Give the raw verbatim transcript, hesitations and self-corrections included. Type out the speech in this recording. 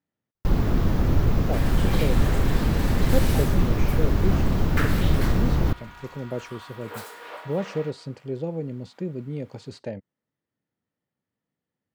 Так, тут я думаю, що більшість, яку ми бачили сьогодні, була через централізовані мости в одній екосистемі.